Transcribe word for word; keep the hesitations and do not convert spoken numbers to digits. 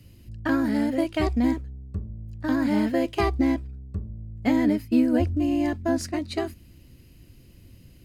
I'll have a catnap. I'll have a catnap. And if you wake me up, I'll scratch your